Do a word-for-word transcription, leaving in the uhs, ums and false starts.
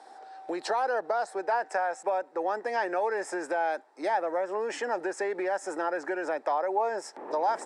We tried our best with that test, but the one thing I noticed is that, yeah, the resolution of this A B S is not as good as I thought it was. The left